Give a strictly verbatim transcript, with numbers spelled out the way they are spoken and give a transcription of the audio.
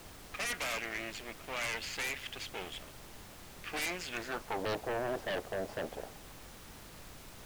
Car batteries require safe disposal. Please visit the local recycling center.